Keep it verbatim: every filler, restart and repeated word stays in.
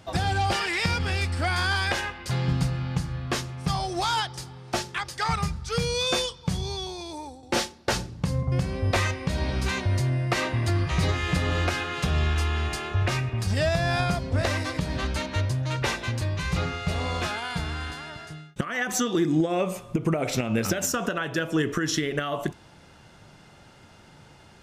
They don't hear me cry. So what I'm gonna do? Yeah, baby. Oh, I... I absolutely love the production on this. That's something I definitely appreciate. Now, if it